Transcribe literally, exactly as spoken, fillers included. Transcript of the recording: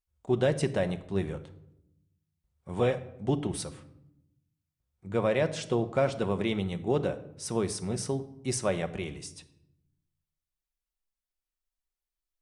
Куда Титаник плывет? В. Бутусов. Говорят, что у каждого времени года свой смысл и своя прелесть.